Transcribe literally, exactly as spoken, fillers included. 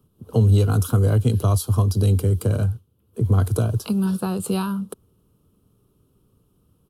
om hier aan te gaan werken in plaats van gewoon te denken, ik, uh, ik maak het uit. Ik maak het uit, ja.